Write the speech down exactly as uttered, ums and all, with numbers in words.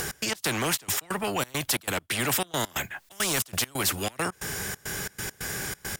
the easiest and most affordable way to get a beautiful lawn. All you have to do is water,